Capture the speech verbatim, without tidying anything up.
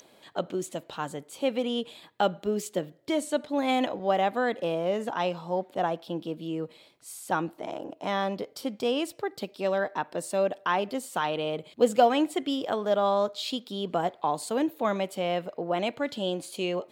a boost of positivity, a boost of discipline, whatever it is, I hope that I can give you something. And today's particular episode, I decided was going to be a little cheeky, but also informative when it pertains to